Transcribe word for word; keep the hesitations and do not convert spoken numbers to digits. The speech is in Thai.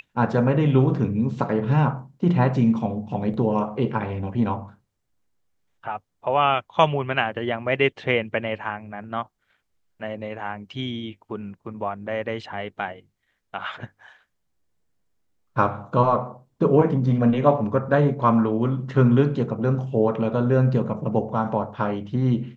อาจจะไม่ได้รู้ถึงศักยภาพที่แท้จริงของของไอตัว เอ ไอ เนาะพี่เนาะครับเพราะว่าข้อมูลมันอาจจะยังไม่ได้เทรนไปในทางนั้นเนาะในในทางที่คุณคุณบอลได้ได้ใช้ไปอ่า ครับก็โอ้ยจริงๆวันนี้ก็ผมก็ได้ความรู้เชิงลึกเกี่ยวกับเรื่องโค้ดแล้วก็เรื่องเกี่ยวกับระบบความปลอดภัยที่